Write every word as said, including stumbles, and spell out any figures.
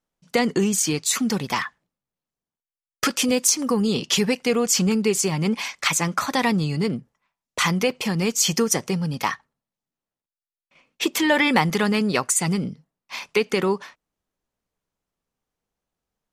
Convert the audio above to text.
집단 의지의 충돌이다. 푸틴의 침공이 계획대로 진행되지 않은 가장 커다란 이유는 반대편의 지도자 때문이다. 히틀러를 만들어낸 역사는 때때로